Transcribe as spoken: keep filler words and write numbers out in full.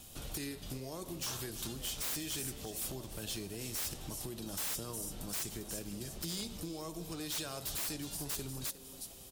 ter um órgão de juventude, seja ele qual for, uma gerência, uma coordenação, uma secretaria, e um órgão colegiado, que seria o Conselho Municipal.